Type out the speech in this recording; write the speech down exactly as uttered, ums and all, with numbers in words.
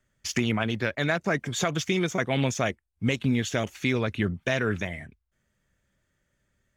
esteem. I need to, and that's like self-esteem is like almost like making yourself feel like you're better than.